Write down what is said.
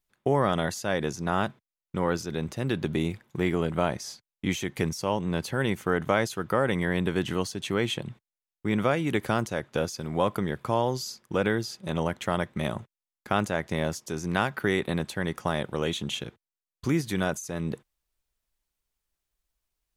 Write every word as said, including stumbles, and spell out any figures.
or on our site is not, nor is it intended to be, legal advice. You should consult an attorney for advice regarding your individual situation. We invite you to contact us and welcome your calls, letters, and electronic mail. Contacting us does not create an attorney-client relationship. Please do not send